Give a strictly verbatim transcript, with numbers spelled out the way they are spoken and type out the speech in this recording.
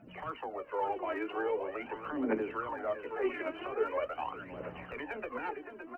Partial withdrawal by Israel will lead to permanent Israeli occupation of southern Lebanon. It isn't a matter.